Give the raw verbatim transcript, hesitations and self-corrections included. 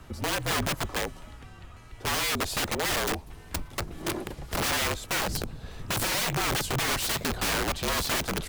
It's not very difficult to lower the second row and allow space. If you want to do this, remember second color, which you also have to